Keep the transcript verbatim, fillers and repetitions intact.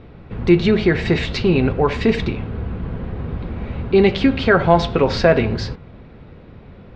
Did you hear fifteen or fifty? In acute care hospital settings,